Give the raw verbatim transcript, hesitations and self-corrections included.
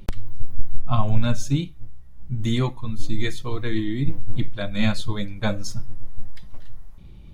Aun así, Dio consigue sobrevivir y planea su venganza.